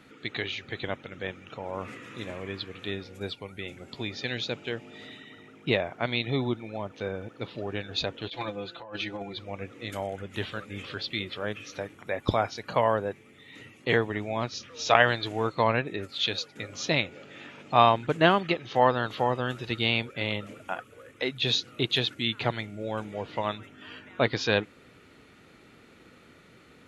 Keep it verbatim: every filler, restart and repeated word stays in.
because you're picking up an abandoned car. You know, it is what it is, and this one being a police interceptor. Yeah, I mean, who wouldn't want the, the Ford Interceptor? It's one of those cars you've always wanted in all the different Need for Speeds, right? It's that, that classic car that everybody wants. Sirens work on it. It's just insane. Um, but now I'm getting farther and farther into the game, and uh, it just it just becoming more and more fun. Like I said,